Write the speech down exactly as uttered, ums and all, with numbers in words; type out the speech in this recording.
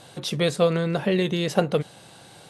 집에서는 할 일이 산더미